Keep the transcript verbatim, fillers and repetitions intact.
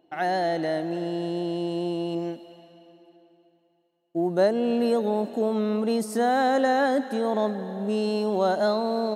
العالمين أبلغكم رسالات ربي وأنصر